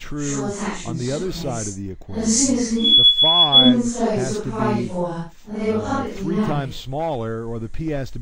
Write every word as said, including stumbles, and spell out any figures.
true on the other side of the equation. The five has to be uh, three times smaller, or the p has to be